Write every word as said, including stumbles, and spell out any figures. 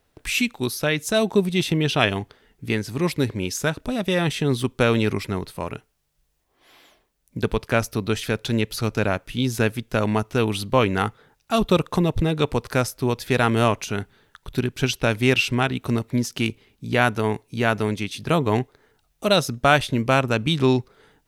Psikusy całkowicie się mieszają, więc w różnych miejscach pojawiają się zupełnie różne utwory. Do podcastu Doświadczenie Psychoterapii zawitał Mateusz Zbojna, autor konopnego podcastu Otwieramy oczy, który przeczyta wiersz Marii Konopnickiej Jadą, jadą dzieci drogą oraz baśń Barda Biddle